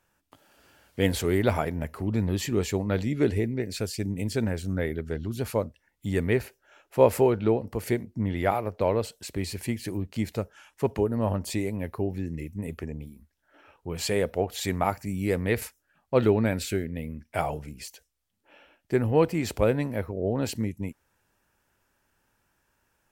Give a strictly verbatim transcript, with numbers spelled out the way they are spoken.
Venezuela har i den akutte nødsituation alligevel henvendt sig til den internationale valutafond I M F for at få et lån på femten milliarder dollars specifikt til udgifter forbundet med håndteringen af covid nitten-epidemien. U S A har brugt sin magt i I M F, og låneansøgningen er afvist. Den hurtige spredning af coronasmitten i